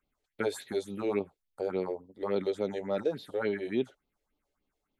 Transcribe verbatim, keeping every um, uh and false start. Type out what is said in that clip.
Pues que es duro, pero lo de los animales, revivir.